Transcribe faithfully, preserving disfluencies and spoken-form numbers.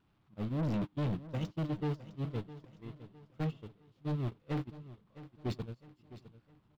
by using him facilities even with pressure through every prisoners